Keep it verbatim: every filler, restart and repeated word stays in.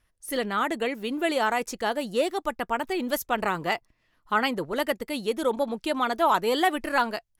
சில நாடுகள் விண்வெளி ஆராய்ச்சிக்காக ஏகப்பட்ட பணத்த இன்வெஸ்ட் பண்றாங்க. ஆனா இந்த உலகத்துக்கு எது ரொம்ப முக்கியமானதோ அதையெல்லாம் விட்டுறாங்க.